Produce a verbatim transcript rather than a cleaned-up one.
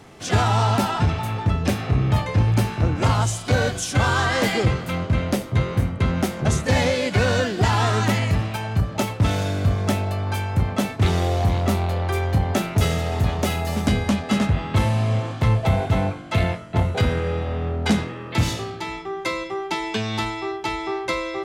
Jah lost the tribe, stayed alive.